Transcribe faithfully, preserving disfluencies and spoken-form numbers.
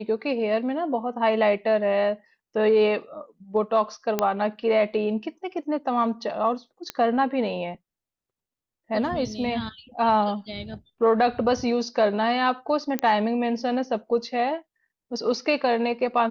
क्योंकि हेयर में ना बहुत हाइलाइटर है, तो ये बोटॉक्स करवाना, केराटिन, कितने कितने तमाम च- और कुछ करना भी नहीं है, है कुछ ना भी नहीं, इसमें। हाँ इजी हाँ, लग जाएगा। प्रोडक्ट बस यूज करना है आपको, इसमें टाइमिंग मेंशन है, सब कुछ है, बस उसके करने के पाँच